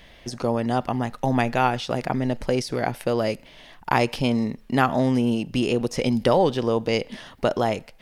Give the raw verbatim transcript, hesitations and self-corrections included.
growing up, I'm like, oh my gosh, like I'm in a place where I feel like I can not only be able to indulge a little bit, but like